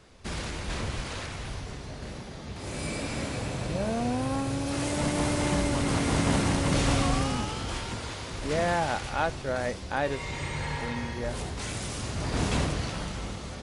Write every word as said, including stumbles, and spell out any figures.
Yeah, that's right. I just, yeah.